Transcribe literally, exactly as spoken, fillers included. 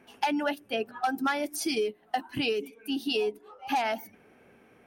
enwedig ond mae y tŷ, y pryd, 'di hyd, peth